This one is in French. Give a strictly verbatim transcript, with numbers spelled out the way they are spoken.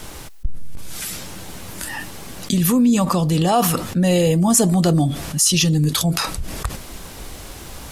Il vomit encore des laves, mais moins abondamment, si je ne me trompe.